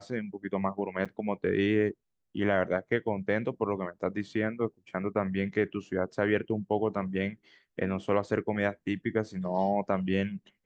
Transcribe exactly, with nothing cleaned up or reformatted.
un poquito más gourmet, como te dije, y la verdad es que contento por lo que me estás diciendo, escuchando también que tu ciudad se ha abierto un poco también, eh, no solo a hacer comidas típicas, sino también